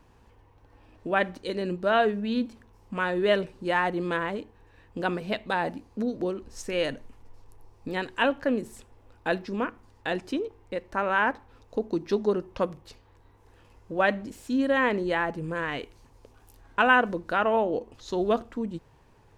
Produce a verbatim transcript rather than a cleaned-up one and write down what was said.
wadde eɗen mbawi wiide ma wel yaari maayi ngam heɓɓade ɓuuɓol seeɗa ñan alkamis aljuma altine e talata koko jogori tobde wadde sirani yaadi maayi alarba garowo so waktuji